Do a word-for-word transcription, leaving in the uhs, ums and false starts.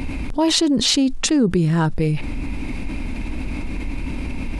Why shouldn't she too be happy?